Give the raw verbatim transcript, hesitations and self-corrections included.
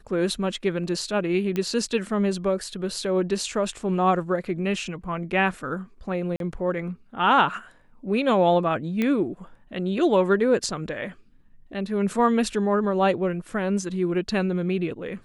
recluse, much given to study, he desisted from his books to bestow a distrustful nod of recognition upon Gaffer, plainly importing, "Ah, we know all about you, and you'll overdo it some day," and to inform Mister Mortimer Lightwood and friends that he would attend them immediately.